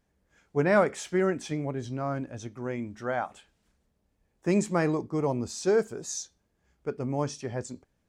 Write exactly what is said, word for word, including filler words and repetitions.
We're now experiencing what is known as a green drought. Things may look good on the surface, but the moisture hasn't